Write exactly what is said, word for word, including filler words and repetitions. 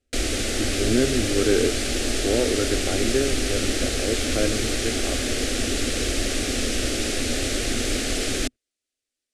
Gezwungen wurde es Chor oder Gemeinde während der Austeilung den Abend.